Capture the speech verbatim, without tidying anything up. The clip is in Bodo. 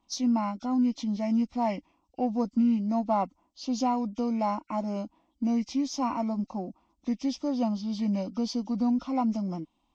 सिमा गावनि थिंजायनिफ्राय अवधनि नवाब शुजा-उद-दौला आरो नैथि शाह आलमखौ ब्रिटिशफोरजों जुजिनो गोसो गुदुं खालामदोंमोन।